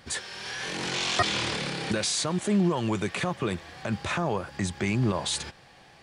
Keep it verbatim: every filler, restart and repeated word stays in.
There's something wrong with the coupling and power is being lost.